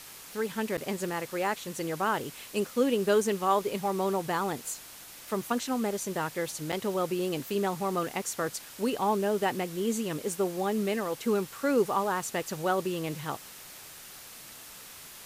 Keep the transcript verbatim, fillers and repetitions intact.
three hundred enzymatic reactions in your body, including those involved in hormonal balance. From functional medicine doctors to mental well-being and female hormone experts, we all know that magnesium is the one mineral to improve all aspects of well-being and health.